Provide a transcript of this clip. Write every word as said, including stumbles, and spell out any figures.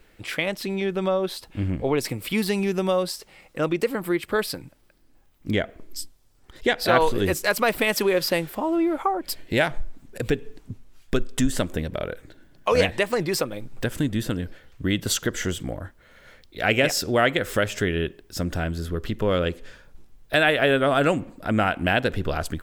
entrancing you the most, mm-hmm. or what is confusing you the most. It'll be different for each person. Yeah. Yeah, so absolutely. It's, that's my fancy way of saying follow your heart. Yeah, but but do something about it. Oh, right? Yeah, definitely do something. Definitely do something. Read the scriptures more. I guess yeah. where I get frustrated sometimes is where people are like, and I, I don't, I don't, I'm not mad that people ask me